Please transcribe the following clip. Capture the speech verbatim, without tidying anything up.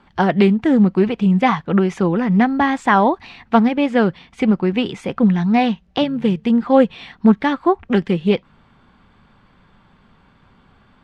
uh, đến từ một quý vị thính giả có đuôi số là năm ba sáu. Và ngay bây giờ xin mời quý vị sẽ cùng lắng nghe Em Về Tinh Khôi, một ca khúc được thể hiện